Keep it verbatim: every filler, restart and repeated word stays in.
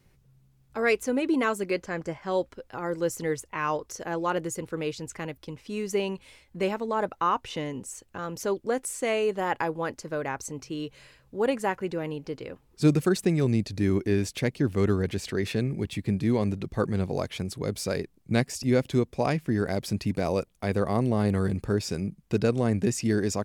All right, so maybe now's a good time to help our listeners out. A lot of this information is kind of confusing. They have a lot of options. Um, so let's say that I want to vote absentee. What exactly do I need to do? So the first thing you'll need to do is check your voter registration, which you can do on the Department of Elections website. Next, you have to apply for your absentee ballot, either online or in person. The deadline this year is